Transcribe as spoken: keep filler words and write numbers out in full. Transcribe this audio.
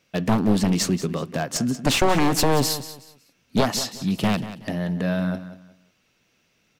I don't lose any sleep about that. So the, the short answer is, yes, you can. And uh,